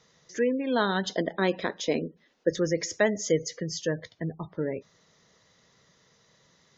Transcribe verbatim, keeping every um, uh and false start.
Extremely large and eye-catching, but was expensive to construct and operate.